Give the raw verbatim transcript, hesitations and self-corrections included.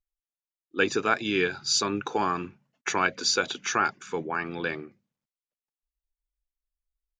Later that year, Sun Quan tried to set a trap for Wang Ling.